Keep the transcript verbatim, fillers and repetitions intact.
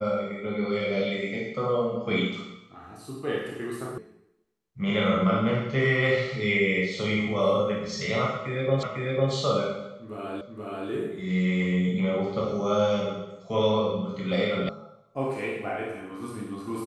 No, yo creo que voy a darle directo a un jueguito. Ah, súper. ¿Qué te gusta jugar? Mira, normalmente eh, soy jugador de P C más que de, cons- que de consola. Vale, vale. Eh, y me gusta jugar juegos multiplayer online. Ok, vale, tenemos los mismos gustos.